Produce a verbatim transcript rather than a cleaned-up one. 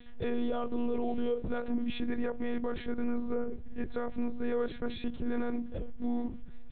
e, yardımlar oluyor. Zaten bir şeyler yapmaya başladığınızda etrafınızda yavaş yavaş şekillenen bu